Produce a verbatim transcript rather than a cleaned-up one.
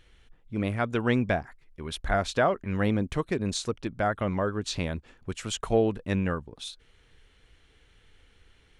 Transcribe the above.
You may have the ring back. It was passed out, and Raymond took it and slipped it back on Margaret's hand, which was cold and nerveless.